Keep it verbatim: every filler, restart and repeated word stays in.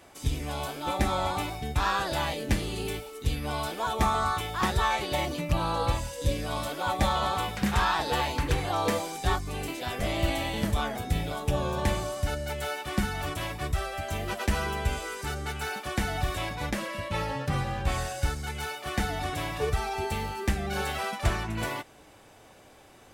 ìrànlọ́wọ́ aláìní, ìrànlọ́wọ́ aláìlẹ́nìkan, ìrànlọ́wọ́ aláìní o, dákun jàre wá ràn mí lọ́wọ́.